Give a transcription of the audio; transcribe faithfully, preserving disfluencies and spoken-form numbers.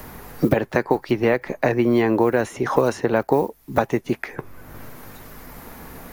Bertako kideak adinean gora zihoazelako, batetik.